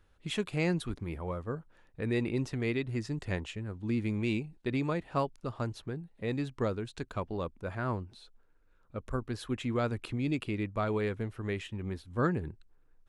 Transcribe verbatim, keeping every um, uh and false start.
He shook hands with me, however, and then intimated his intention of leaving me that he might help the huntsman and his brothers to couple up the hounds, a purpose which he rather communicated by way of information to Miss Vernon,